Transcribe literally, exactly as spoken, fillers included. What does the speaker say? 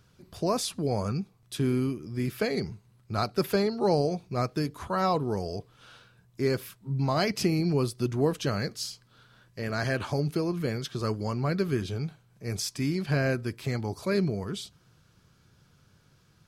plus one to the fame, not the fame roll, not the crowd roll. If my team was the Dwarf Giants and I had home field advantage because I won my division, and Steve had the Campbell Claymores,